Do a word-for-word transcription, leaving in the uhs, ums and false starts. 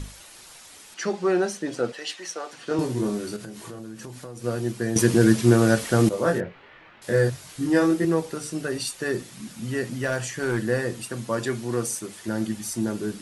çok böyle nasıl diyeyim sana, teşbih sanatı falan uygulanıyor zaten Kur'an'da ve çok fazla hani benzetme, betimlemeler falan da var ya. E, dünyanın bir noktasında işte ye- yer şöyle, işte baca burası falan gibisinden böyle